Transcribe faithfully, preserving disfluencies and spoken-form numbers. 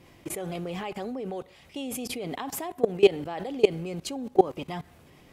giờ ngày mười hai tháng mười một khi di chuyển áp sát vùng biển và đất liền miền Trung của Việt Nam.